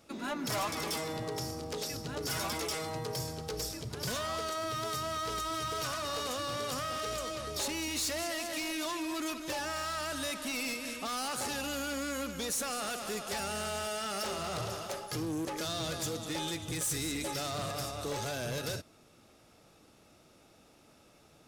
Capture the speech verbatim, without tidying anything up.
Shubham rock Shubham rock शीशे की उम्र प्याले की आखिर बिसात क्या, टूटा जो दिल किसी का तो हैरत